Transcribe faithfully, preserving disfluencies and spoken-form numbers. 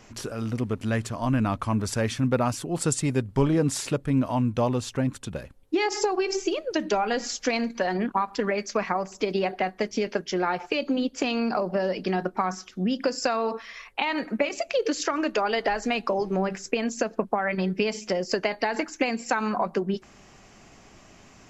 A little bit later on in our conversation, but I also see that bullion slipping on dollar strength today. Yes, so we've seen the dollar strengthen after rates were held steady at that thirtieth of July Fed meeting over, you know, the past week or so. And basically, the stronger dollar does make gold more expensive for foreign investors. So that does explain some of the weak